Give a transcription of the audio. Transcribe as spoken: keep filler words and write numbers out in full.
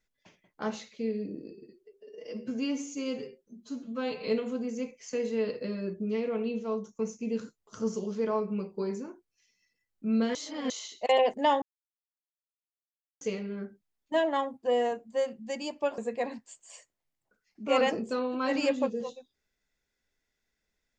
Acho que podia ser tudo bem. Eu não vou dizer que seja uh, dinheiro ao nível de conseguir resolver alguma coisa, mas uh, não. Cena. Não, não, uh, d- daria para coisa, garanto-te. Pronto, Garanto-te então que mais daria uma para ajuda.